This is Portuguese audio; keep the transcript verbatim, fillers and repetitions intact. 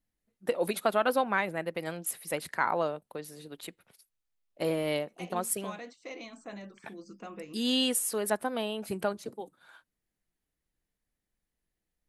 Ou vinte e quatro horas ou mais, né? Dependendo de se fizer escala, coisas do tipo. É, É, então, e assim. fora a diferença, né, do fuso também. Isso, exatamente. Então, tipo.